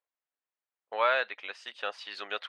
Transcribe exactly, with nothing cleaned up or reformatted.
Ouais, des classiques, hein, s'ils ont bien tout